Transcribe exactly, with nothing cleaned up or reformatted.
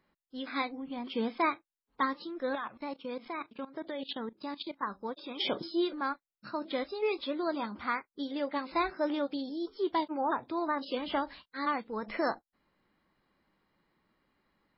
遗憾无缘决赛。巴钦格尔在决赛中的对手将是法国选手西蒙，后者今日直落两盘，以六比三和六比一击败摩尔多瓦选手阿尔伯特。